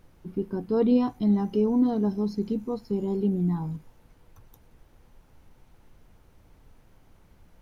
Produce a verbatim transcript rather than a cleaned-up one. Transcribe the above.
Clasificatoria en la que uno de los dos equipos será eliminado.